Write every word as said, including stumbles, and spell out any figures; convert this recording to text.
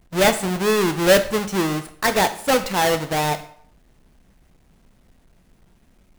Yes, indeed, ripped in twos. I got so tired of that.